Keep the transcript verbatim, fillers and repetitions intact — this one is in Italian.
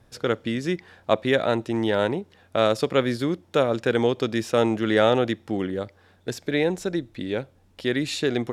Scorapisi a Pia Antignani, uh, sopravvissuta al terremoto di San Giuliano di Puglia. L'esperienza di Pia chiarisce l'importanza